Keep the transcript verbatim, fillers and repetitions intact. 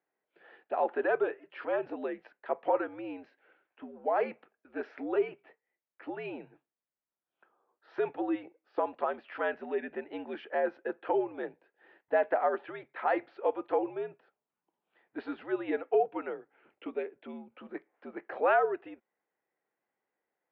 The Alter Rebbe translates kapara means to wipe the slate clean. Simply, sometimes translated in English as atonement. That there are three types of atonement. This is really an opener to the to to the to the clarity